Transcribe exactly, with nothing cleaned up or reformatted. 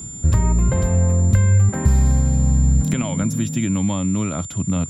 Genau, ganz wichtige Nummer null acht hundert